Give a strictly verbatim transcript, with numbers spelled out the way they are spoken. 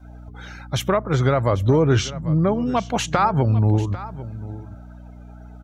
As próprias gravadoras não apostavam no,